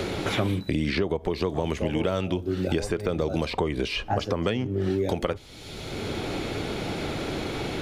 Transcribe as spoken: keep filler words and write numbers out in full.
E jogo após jogo vamos melhorando e acertando algumas coisas, mas também com